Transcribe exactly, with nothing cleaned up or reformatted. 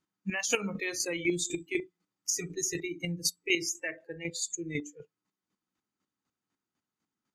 Natural materials are used to keep simplicity in the space that connects to nature.